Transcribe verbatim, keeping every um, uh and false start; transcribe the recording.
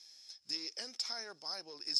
The entire Bible is